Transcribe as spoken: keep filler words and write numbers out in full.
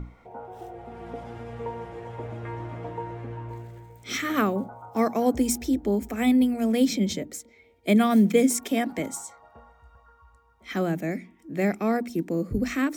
How are all these people finding relationships and on this campus? However, there are people who have